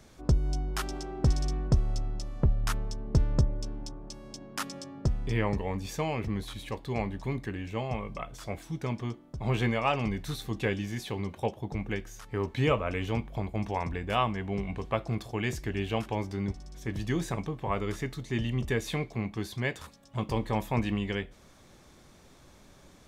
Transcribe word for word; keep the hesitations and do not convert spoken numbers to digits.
Et en grandissant, je me suis surtout rendu compte que les gens bah, s'en foutent un peu. En général, on est tous focalisés sur nos propres complexes. Et au pire, bah, les gens te prendront pour un blédard, mais bon, on peut pas contrôler ce que les gens pensent de nous. Cette vidéo, c'est un peu pour adresser toutes les limitations qu'on peut se mettre en tant qu'enfant d'immigrés.